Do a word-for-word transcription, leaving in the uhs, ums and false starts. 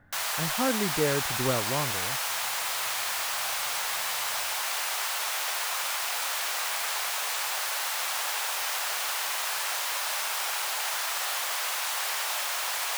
I hardly dare to dwell longer.